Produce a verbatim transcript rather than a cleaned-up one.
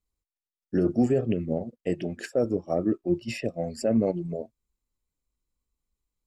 Le Gouvernement est donc favorable aux différents amendements.